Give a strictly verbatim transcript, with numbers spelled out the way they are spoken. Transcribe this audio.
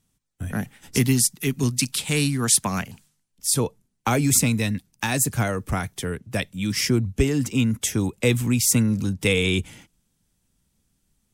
Right. right? It is. It will decay your spine. So are you saying then, as a chiropractor, that you should build into every single day